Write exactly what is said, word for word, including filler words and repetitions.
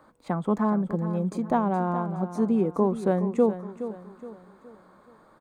想说他可能年纪大啦，然后资历也够深，就